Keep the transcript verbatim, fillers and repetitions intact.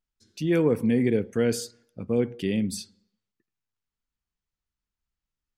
deal with negative press about games.